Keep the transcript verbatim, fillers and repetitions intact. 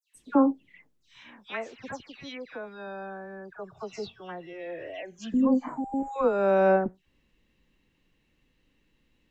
Non. Ouais, c'est particulier comme, euh, comme profession. Elle, euh, elle dit beaucoup. Euh,